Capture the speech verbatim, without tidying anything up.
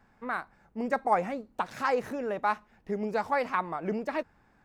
อ่ะมึงจะปล่อยให้ตะไคร่ขึ้นเลยปะถึงมึงจะค่อยทำอ่ะหรือมึงจะให้